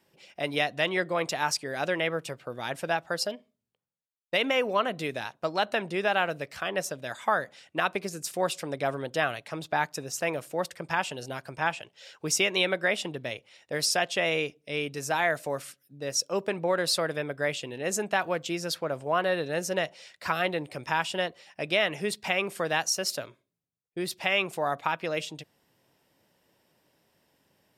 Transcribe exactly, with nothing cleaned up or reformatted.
And yet then you're going to ask your other neighbor to provide for that person. They may want to do that, but let them do that out of the kindness of their heart, not because it's forced from the government down. It comes back to this thing of forced compassion is not compassion. We see it in the immigration debate. There's such a, a desire for f- this open border sort of immigration. And isn't that what Jesus would have wanted? And isn't it kind and compassionate? Again, who's paying for that system? Who's paying for our population to